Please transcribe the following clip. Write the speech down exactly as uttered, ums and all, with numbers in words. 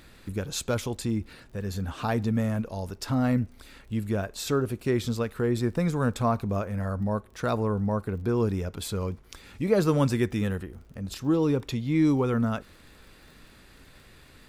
You've got a specialty that is in high demand all the time. You've got certifications like crazy. The things we're going to talk about in our Mark, Traveler Marketability episode. You guys are the ones that get the interview. And it's really up to you whether or not